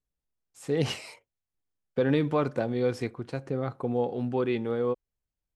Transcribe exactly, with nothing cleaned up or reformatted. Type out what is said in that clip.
Sí, pero no importa, amigo, si escuchaste más como un Bori nuevo.